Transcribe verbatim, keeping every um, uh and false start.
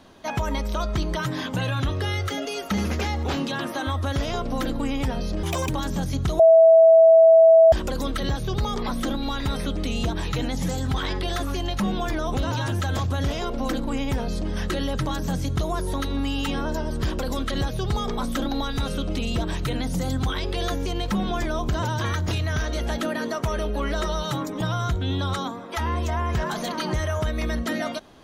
Te pone exótica, pero nunca entendiste que un guialza no pelea por cuidas. ¿Qué pasa si tú? Pregúntele a su mamá, a su hermana, a su tía. ¿Quién es el mal que las tiene como loca? Un guialza no pelea por cuidas. ¿Qué le pasa si todas son mías? Pregúntele a su mamá, a su hermana, a su tía. ¿Quién es el mal que las tiene como loca? Aquí nadie está llorando por un culo. No, no. Hacer dinero en mi mente es lo que